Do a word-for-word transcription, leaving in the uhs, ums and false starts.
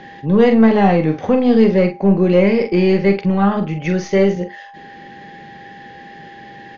Noël Mala est le premier évêque congolais et évêque noir du diocèse